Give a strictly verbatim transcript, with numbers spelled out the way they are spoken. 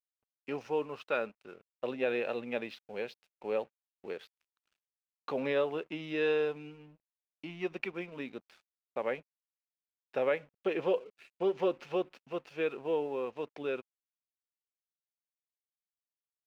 eu vou no instante alinhar, alinhar isto com este, com ele, com este, com ele e, um, e daqui a bem ligo-te, está bem? Está bem? Eu vou, vou, vou, vou, vou, te ver, vou, vou te ler